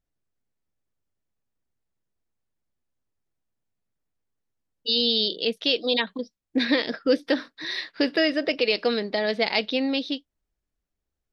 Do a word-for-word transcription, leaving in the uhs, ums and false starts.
Y es que, mira, jus- justo, justo eso te quería comentar. O sea, aquí en México